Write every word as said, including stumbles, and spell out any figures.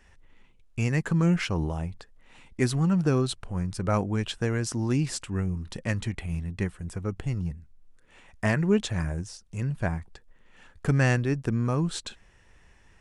In a commercial light is one of those points about which there is least room to entertain a difference of opinion, and which has, in fact, commanded the most